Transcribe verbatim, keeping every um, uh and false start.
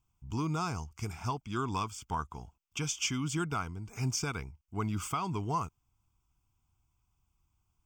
Blue Nile can help your love sparkle. Just choose your diamond and setting. When you've found the one,